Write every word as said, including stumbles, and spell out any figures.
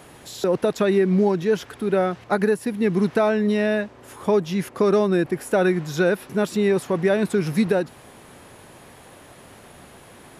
Otacza je młodzież, która agresywnie, brutalnie wchodzi w korony tych starych drzew, znacznie je osłabiając, to już widać.